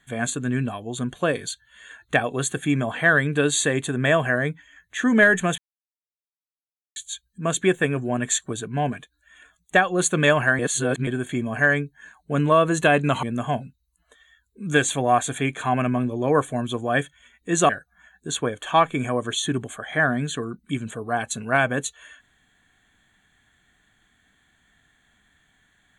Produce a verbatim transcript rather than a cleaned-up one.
advanced of the new novels and plays. Doubtless the female herring does say to the male herring, true marriage must be, must be a thing of one exquisite moment. Doubtless the male herring is to the female herring, when love has died in the, in the home. This philosophy, common among the lower forms of life, is other. This way of talking, however suitable for herrings, or even for rats and rabbits,